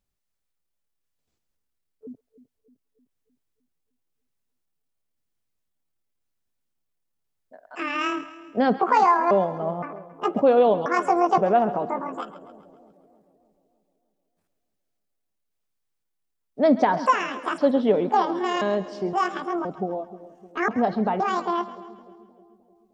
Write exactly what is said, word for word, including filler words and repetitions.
啊，那不会游泳的话，不会游泳的话，是不是就没办法搞这东西？那假设假设就是有一个呃骑摩托，然后不小心把另外一个